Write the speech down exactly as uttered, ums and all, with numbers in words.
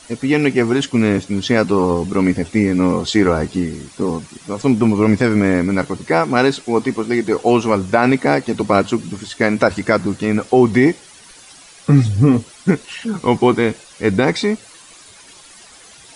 ε, πηγαίνουν και βρίσκουν στην ουσία το προμηθευτή ενός ήρωα εκεί, το, το, αυτό που τον προμηθεύει με, με ναρκωτικά. Μ' αρέσει που ο τύπος λέγεται Oswald Danica και το παρατσούκι του φυσικά είναι τα αρχικά του και είναι ο ντι. Οπότε εντάξει.